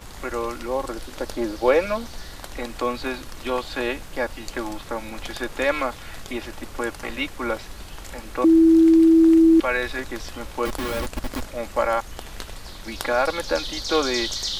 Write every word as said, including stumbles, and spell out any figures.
pero luego resulta que es bueno. Entonces yo sé que a ti te gusta mucho ese tema y ese tipo de películas. Entonces parece que se me puede ayudar como para ubicarme tantito de